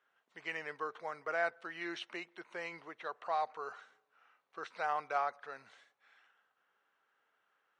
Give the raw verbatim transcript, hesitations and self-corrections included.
beginning in verse one. But as for you, speak the things which are proper for sound doctrine.